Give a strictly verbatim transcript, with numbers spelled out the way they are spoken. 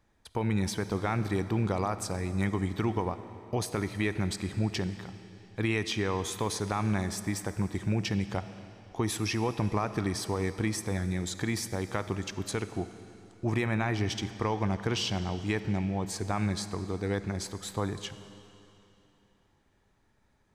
Spominje svetog Andrije Dunga Laca i njegovih drugova, ostalih vijetnamskih mučenika. Riječ je o sto sedamnaest istaknutih mučenika koji su životom platili svoje pristajanje uz Krista i katoličku crkvu u vrijeme najžešćih progona kršćana u Vijetnamu od sedamnaestog do devetnaestog stoljeća.